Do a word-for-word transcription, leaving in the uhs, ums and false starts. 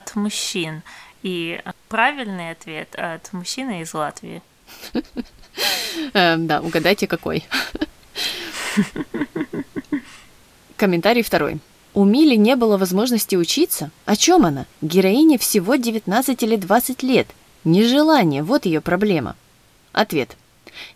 от мужчин. И правильный ответ от мужчины из Латвии. Да, угадайте, какой. Комментарий второй. У Мили не было возможности учиться? О чем она? Героине всего девятнадцать или двадцать лет. Нежелание, вот ее проблема. Ответ.